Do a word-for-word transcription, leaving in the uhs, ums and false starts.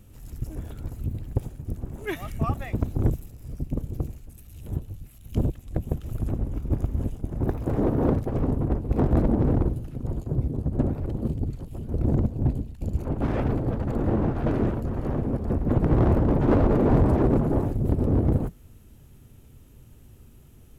Not popping.